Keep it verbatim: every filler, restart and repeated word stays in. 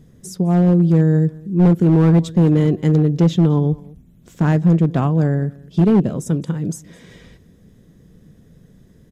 swallow your monthly mortgage payment and an additional five hundred dollars heating bill sometimes.